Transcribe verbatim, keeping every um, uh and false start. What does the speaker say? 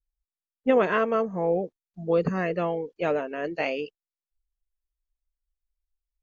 因為啱啱好唔會太凍又涼涼哋